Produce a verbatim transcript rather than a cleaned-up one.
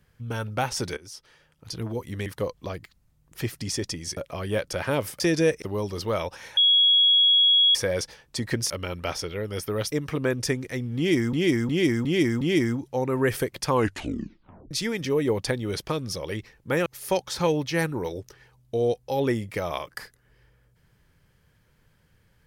ambassadors. I don't know what you mean. You've got like fifty cities that are yet to have consider the world as well. Says to consider an ambassador, and there's the rest implementing a new, new, new, new, new honorific title. Since you enjoy your tenuous puns, Ollie, may I Foxhole General or Oligarch?